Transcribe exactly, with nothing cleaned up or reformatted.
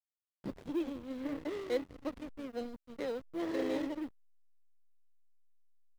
It's spooky season two.